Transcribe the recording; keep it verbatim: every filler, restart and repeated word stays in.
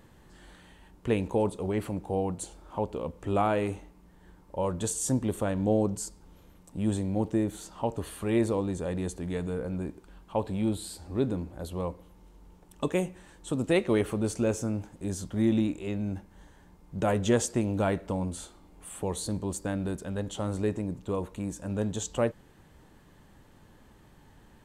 playing chords away from chords, how to apply or just simplify modes, using motifs, how to phrase all these ideas together, and the, how to use rhythm as well. Okay, so the takeaway for this lesson is really in digesting guide tones for simple standards and then translating it to twelve keys, and then just try